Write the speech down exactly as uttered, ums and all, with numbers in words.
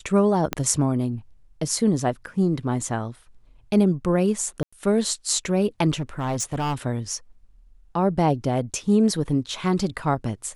stroll out this morning, as soon as I've cleaned myself, and embrace the first straight enterprise that offers. Our Baghdad teems with enchanted carpets